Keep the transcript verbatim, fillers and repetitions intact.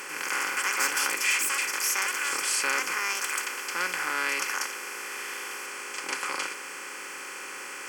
unhide sheet. So sub unhide. We'll call it